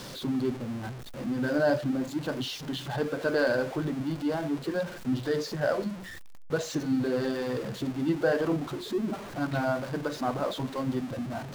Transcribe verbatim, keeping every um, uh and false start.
رسوم جدا يعني، يعني لان انا في المزيكا مش مش بحب اتابع كل جديد يعني وكده، مش دايس فيها قوي. بس ال- في الجديد بقى غير ام كلثوم انا بحب اسمع بهاء سلطان جدا يعني.